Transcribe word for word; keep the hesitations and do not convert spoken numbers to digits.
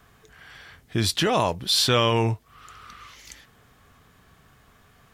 his job. So